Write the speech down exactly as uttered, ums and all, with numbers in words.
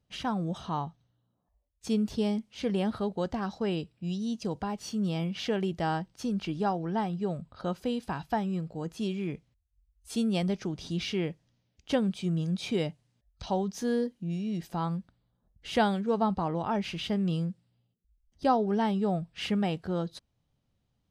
上午好。今天是联合国大会于一九八七年设立的禁止药物滥用和非法贩运国际日。今年的主题是证据明确，投资与预防。圣若望保罗二世声明，药物滥用使每个